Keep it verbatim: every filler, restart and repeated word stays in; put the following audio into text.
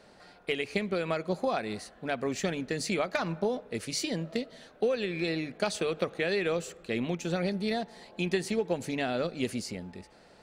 El ejemplo de Marcos Juárez, una producción intensiva a campo, eficiente, o el, el caso de otros criaderos, que hay muchos en Argentina, intensivo confinado y eficientes.